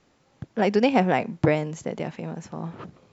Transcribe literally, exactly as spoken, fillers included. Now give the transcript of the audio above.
like do they have like brands that they are famous for